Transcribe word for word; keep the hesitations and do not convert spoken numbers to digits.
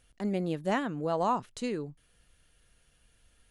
and many of them well off, too.